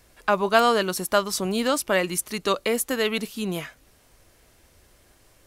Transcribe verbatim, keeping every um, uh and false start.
abogado de los Estados Unidos para el Distrito Este de Virginia.